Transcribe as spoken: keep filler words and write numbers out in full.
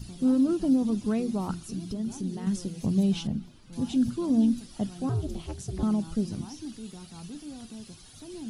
We were moving over gray rocks of dense and massive formation, which in cooling had formed into hexagonal prisms.